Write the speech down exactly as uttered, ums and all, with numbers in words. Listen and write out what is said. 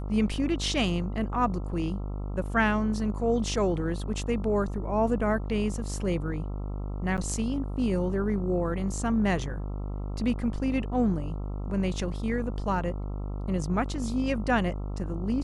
The imputed shame and obloquy, the frowns and cold shoulders which they bore through all the dark days of slavery, now see and feel their reward in some measure, to be completed only when they shall hear the plaudit, inasmuch as ye have done it to the least